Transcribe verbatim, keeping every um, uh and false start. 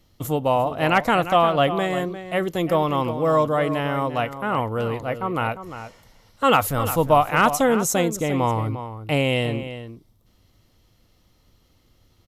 football, and I kind of thought, like, man, everything going on in the world right now, like, I don't really, like, I'm not, I'm not feeling football. And I turned the Saints game on, and